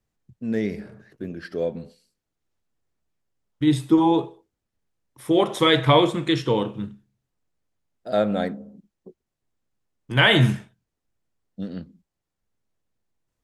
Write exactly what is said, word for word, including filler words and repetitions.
Nee, ich bin gestorben. Bist du vor zweitausend gestorben? Ähm, nein. Nein. Mhm.